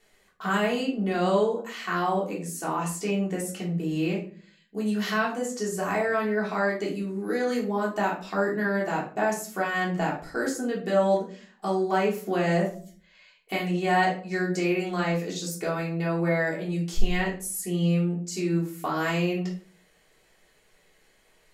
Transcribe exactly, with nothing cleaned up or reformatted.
I know how exhausting this can be when you have this desire on your heart that you really want that partner, that best friend, that person to build a life with, and yet your dating life is just going nowhere and you can't seem to find